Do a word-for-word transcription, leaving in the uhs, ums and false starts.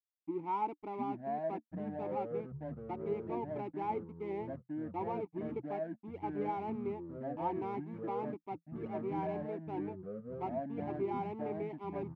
बिहार प्रवासी पक्षी सभक कतेको प्रजाति के कंवर झील पक्षी अभयारण्य आ नागी बांध पक्षी अभयारण्य सन पक्षी अभयारण्य में आमंत्रित